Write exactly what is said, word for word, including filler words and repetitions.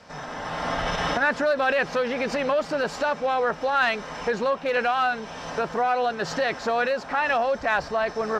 And that's really about it. So as you can see, most of the stuff while we're flying is located on the throttle and the stick. So it is kind of H O T A S-like when we're